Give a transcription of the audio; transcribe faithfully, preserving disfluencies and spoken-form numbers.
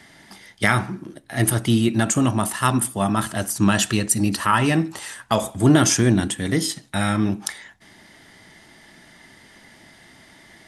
ja, einfach die Natur noch mal farbenfroher macht als zum Beispiel jetzt in Italien. Auch wunderschön natürlich. Ähm,